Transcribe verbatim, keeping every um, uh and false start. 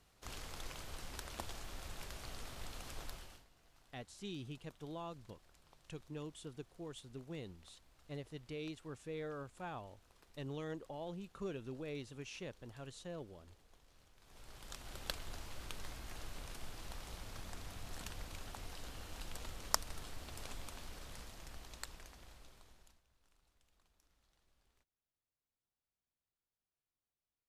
At sea, he kept a logbook, took notes of the course of the winds, and if the days were fair or foul, and learned all he could of the ways of a ship and how to sail one.